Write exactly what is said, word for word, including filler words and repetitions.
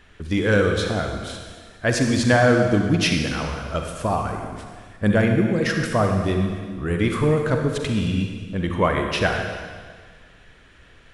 of the Earl's house, as it was now the witching hour of five, and I knew I should find him ready for a cup of tea and a quiet chat.